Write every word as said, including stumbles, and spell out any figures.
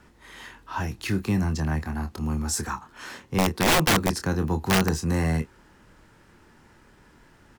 はい、休憩なんじゃないかなと思いますが、えっと、よんぱくいつかで僕はですね、